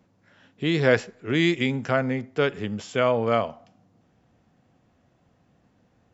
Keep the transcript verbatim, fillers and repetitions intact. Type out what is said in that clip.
He has reincarnated himself well